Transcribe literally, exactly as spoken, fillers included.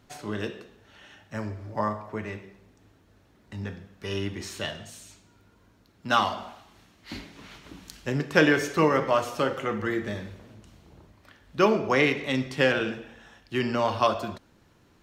with it and work with it in the baby sense. Now, let me tell you a story about circular breathing. Don't wait until you know how to do it.